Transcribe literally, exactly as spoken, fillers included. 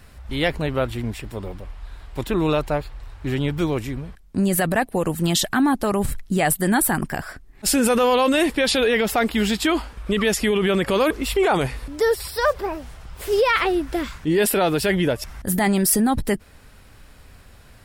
I jak najbardziej mi się podoba. Po tylu latach, że nie było zimy. Nie zabrakło również amatorów jazdy na sankach. Syn zadowolony, pierwsze jego sanki w życiu, niebieski ulubiony kolor i śmigamy. To super, fajda. I jest radość, jak widać. Zdaniem synoptyk